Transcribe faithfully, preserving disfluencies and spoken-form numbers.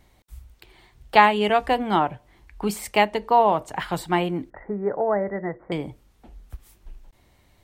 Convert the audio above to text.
Gair o gyngor, gwisga dy got achos mae'n rhy oer yn y tŷ.